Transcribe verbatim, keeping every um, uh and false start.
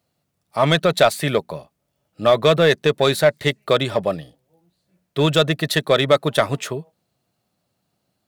ଆମେ ତ ଚାଷୀ ଲୋକ, ନଗଦ ଏତେ ପଇସା ଠିକ୍ କରି ହବନି, ତୁ ଯଦି କିଛି କରିବାକୁ ଚାହୁଁଛୁ ।